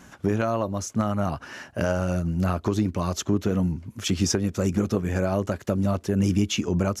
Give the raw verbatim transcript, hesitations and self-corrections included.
vyhrála Mastná na, na Kozím plácku, to jenom všichni se mě ptají, kdo to vyhrál, tak tam měla ten největší obrat